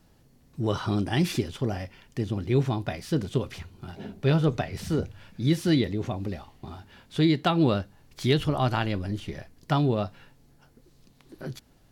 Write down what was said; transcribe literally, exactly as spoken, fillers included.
我很难写出来这种流芳百世的作品啊！不要说百世，一世也流芳不了啊！所以当我接触了澳大利亚文学，当我